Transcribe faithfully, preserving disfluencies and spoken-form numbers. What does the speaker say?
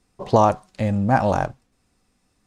plot in MATLAB.